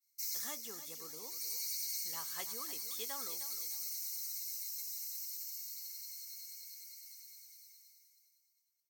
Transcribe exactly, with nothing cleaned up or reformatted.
Radio Diabolo, la radio les pieds dans l'eau.